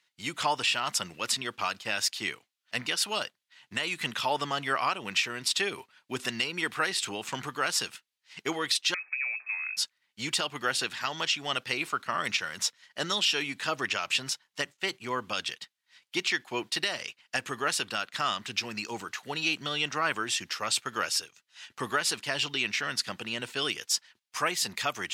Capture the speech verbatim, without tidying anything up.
You call the shots on what's in your podcast queue. And guess what? Now you can call them on your auto insurance too with the Name Your Price tool from Progressive. It works just You tell Progressive how much you want to pay for car insurance, and they'll show you coverage options that fit your budget. Get your quote today at Progressive dot com to join the over twenty-eight million drivers who trust Progressive. Progressive Casualty Insurance Company and Affiliates. Price and coverage